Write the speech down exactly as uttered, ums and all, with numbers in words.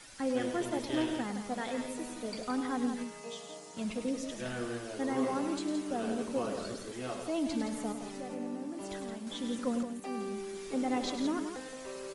I therefore said to my friend that I insisted on having introduced her, that I wanted to play in the corridors, saying to myself that in a moment's time she was going to see me, and that I should not